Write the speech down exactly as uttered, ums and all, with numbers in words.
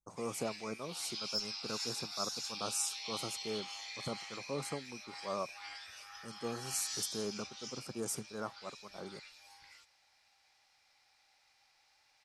los juegos sean buenos, sino también creo que es en parte por las cosas que, o sea, porque los juegos son multijugador. Entonces, este, lo que yo prefería siempre era jugar con alguien.